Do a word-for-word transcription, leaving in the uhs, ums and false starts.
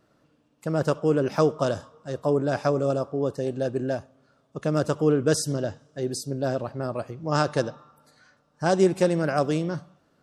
كما تقول الحوقلة أي قول لا حول ولا قوة إلا بالله، وكما تقول البسملة أي بسم الله الرحمن الرحيم، وهكذا. هذه الكلمة العظيمة